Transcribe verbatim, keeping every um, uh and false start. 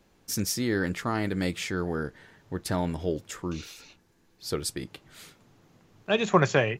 sincere and trying to make sure we're we're telling the whole truth, so to speak. I just want to say,